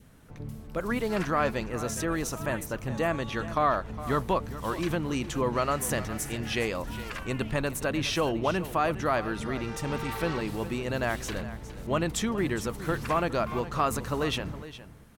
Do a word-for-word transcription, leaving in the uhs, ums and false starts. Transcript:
But reading and driving is a serious offense that can damage your car, your book, or even lead to a run-on sentence in jail. Independent studies show one in five drivers reading Timothy Finley will be in an accident. One in two readers of Kurt Vonnegut will cause a collision.